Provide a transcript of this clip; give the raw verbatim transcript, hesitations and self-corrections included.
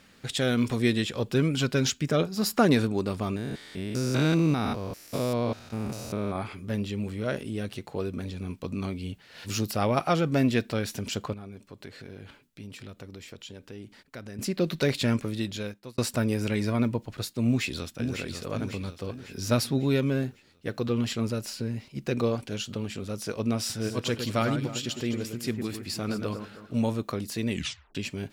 chciałem powiedzieć o tym, że ten szpital zostanie wybudowany i będzie mówiła i jakie kłody będzie nam pod nogi wrzucała, a że będzie, to jestem przekonany po tych pięciu latach doświadczenia tej kadencji, to tutaj chciałem powiedzieć, że to zostanie zrealizowane, bo po prostu musi zostać musi zrealizowane, zostać, bo na to zasługujemy jako Dolnoślązacy i tego też Dolnoślązacy od nas oczekiwali, bo przecież te inwestycje były wpisane do umowy koalicyjnej. Chcieliśmy